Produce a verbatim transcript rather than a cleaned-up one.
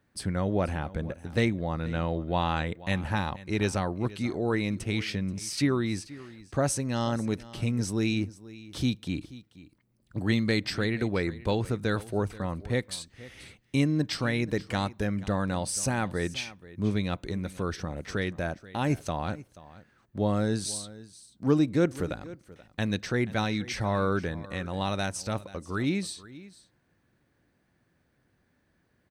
to know what happened. They want to know why and how. It is our rookie orientation series, pressing on with Kingsley Keke. Green Bay traded away both of their fourth-round picks in the trade that got them Darnell Savage, moving up in the first round, a trade that I thought was really good for them. And the trade value chart and, and a lot of that stuff agrees.